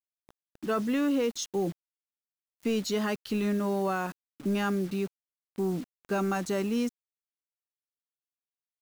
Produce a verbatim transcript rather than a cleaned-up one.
W H O fiji hakkilinowa nyamdi ku ga majalis